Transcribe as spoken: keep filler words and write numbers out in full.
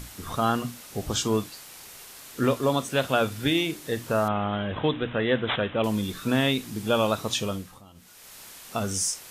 מבחן הוא פשוט לא, לא מצליח להביא את האיכות ואת הידע שהייתה לו מלפני בגלל הלחץ של המבחן. אז